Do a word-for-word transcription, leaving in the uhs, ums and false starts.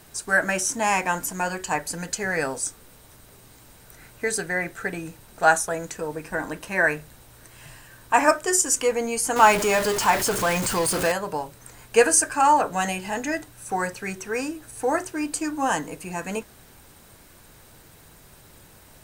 It's where it may snag on some other types of materials. Here's a very pretty glass laying tool we currently carry. I hope this has given you some idea of the types of laying tools available. Give us a call at one eight hundred, four three three, four three two one if you have any